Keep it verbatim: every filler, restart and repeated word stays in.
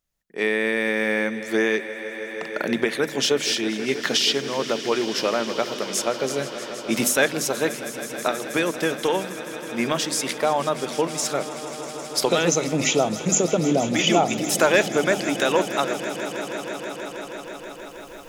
ואני בהחלט חושב שיהיה קשה מאוד להפועל ירושלים לקחת את המשחק הזה. היא תצטרך לשחק הרבה יותר טוב ממה שהיא שיחקה עונה בכל משחק. זאת אומרת, לשחק מושלם, זאת המילה, מושלם. בדיוק, היא תצטרך באמת להתעלות הרבה.